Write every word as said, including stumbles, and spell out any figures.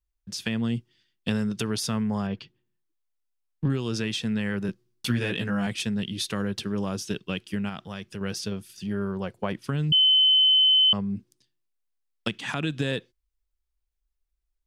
family, and then that there was some like realization there that through that interaction that you started to realize that like you're not like the rest of your like white friends. Um, like how did that